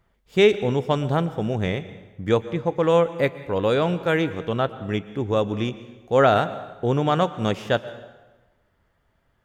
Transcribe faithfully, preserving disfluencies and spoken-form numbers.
সেই অনুসন্ধানসমূহে ব্যক্তিসকলৰ এক প্ৰলয়ংকাৰী ঘটনাত মৃত্যু হোৱা বুলি কৰা অনুমানক নস্যাৎ